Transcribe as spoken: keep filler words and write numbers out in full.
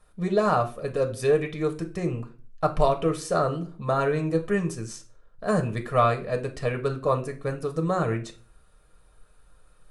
We laugh at the absurdity of the thing, a potter's son marrying a princess, and we cry at the terrible consequence of the marriage.